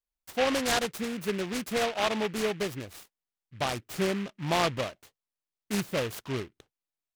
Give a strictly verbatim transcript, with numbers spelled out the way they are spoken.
Forming Attitudes in the Retail Automobile Business by Tim Marbut, Ethos Group.